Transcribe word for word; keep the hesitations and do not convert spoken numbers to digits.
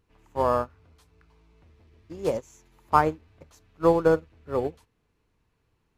for D S File Explorer Pro